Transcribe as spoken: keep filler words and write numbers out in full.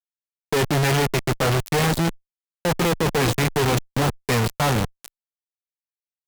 Το επιμελείται και παρουσιάζει το πρώτο πρεσβύτερο στην Αθηνά.